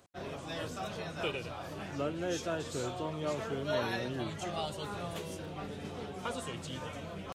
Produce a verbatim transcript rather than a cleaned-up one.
对对对，人类在水中要学美人语。一句话说，它是随机的。